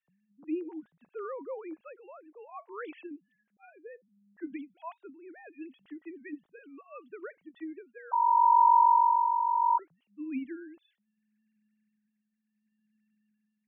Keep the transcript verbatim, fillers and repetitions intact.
the most thoroughgoing psychological operation uh, that could be possibly imagined to convince them of the rectitude of their leaders.